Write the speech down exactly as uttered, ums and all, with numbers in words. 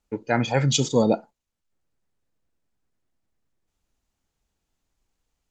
وبتاع، مش عارف انت شفته ولا لا.